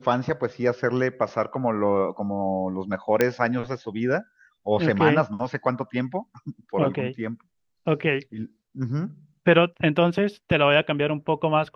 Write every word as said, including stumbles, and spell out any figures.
infancia, pues sí, hacerle pasar como, lo, como los mejores años de su vida, o Ok, semanas, no sé cuánto tiempo, por ok, algún tiempo. ok. Y- ujú. Pero entonces te lo voy a cambiar un poco más